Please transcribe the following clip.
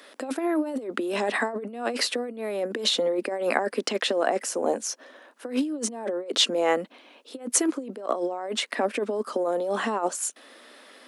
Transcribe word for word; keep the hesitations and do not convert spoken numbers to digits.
Governor Weatherby had harbored no extraordinary ambition regarding architectural excellence, for he was not a rich man. He had simply built a large, comfortable colonial house.